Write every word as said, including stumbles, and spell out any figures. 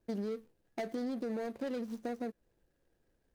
atteignit de montrer l'existence